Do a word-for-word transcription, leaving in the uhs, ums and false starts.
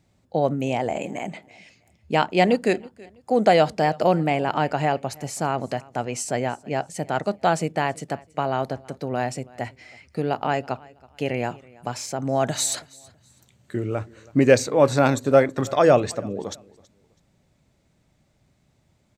ole mieleinen. Ja, ja nykykuntajohtajat on meillä aika helposti saavutettavissa ja, ja se tarkoittaa sitä, että sitä palautetta tulee sitten kyllä aika kirjavassa muodossa. Kyllä. Mites, oletko nähnyt jotain tämmöistä ajallista muutosta?